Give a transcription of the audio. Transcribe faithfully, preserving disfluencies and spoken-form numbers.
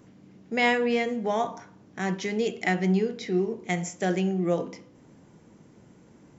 Mariam Walk Aljunied Avenue Two and Stirling Road